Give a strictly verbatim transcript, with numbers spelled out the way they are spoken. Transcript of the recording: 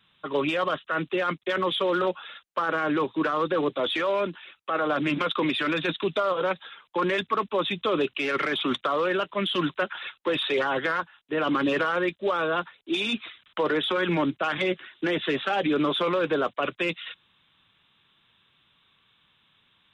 pedagogía bastante amplia, no solo para los jurados de votación, para las mismas comisiones escrutadoras, con el propósito de que el resultado de la consulta pues se haga de la manera adecuada, y por eso el montaje necesario, no solo desde la parte